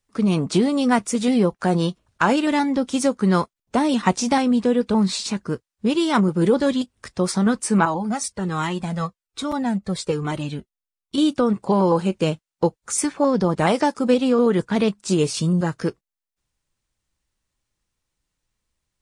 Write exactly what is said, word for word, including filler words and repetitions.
くねんじゅうにがつじゅうよっかにアイルランド貴族のだいはちだいミドルトン子爵、ウィリアム・ブロドリックとその妻オーガスタの間の長男として生まれる。イートン校を経て、オックスフォード大学ベリオールカレッジへ進学。